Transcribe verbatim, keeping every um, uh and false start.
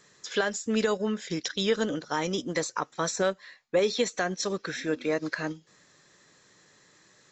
Pflanzen wiederum filtrieren und reinigen das Abwasser, welches dann zurückgeführt werden kann.